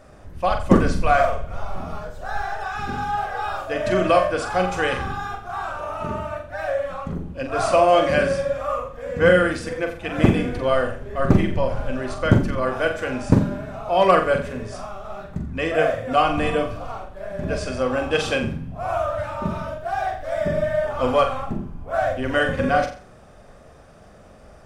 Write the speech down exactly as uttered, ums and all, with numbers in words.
fought for this flag. They too love this country. And the song has very significant meaning to our, our people and respect to our veterans, all our veterans, native, non-native. This is a rendition of what the American National